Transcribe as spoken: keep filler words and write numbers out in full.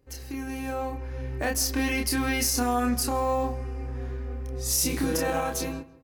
Filio et Spiritui Sancto, sicut erat in